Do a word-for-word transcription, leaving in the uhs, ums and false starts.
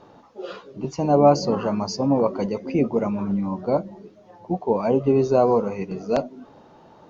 ndetse n'abasoje amasomo bakajya kwigura mu myuga kuko aribyo bizaborohereza